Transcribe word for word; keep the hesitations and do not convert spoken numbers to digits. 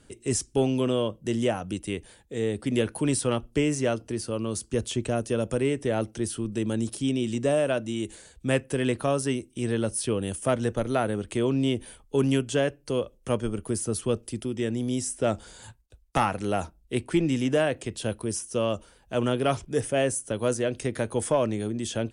espongono degli abiti, eh, quindi alcuni sono appesi, altri sono spiaccicati alla parete, altri su dei manichini. L'idea era di mettere le cose in relazione e farle parlare, perché ogni, ogni oggetto, proprio per questa sua attitudine animista, parla. E quindi l'idea è che c'è questo, è una grande festa quasi anche cacofonica, quindi c'è anche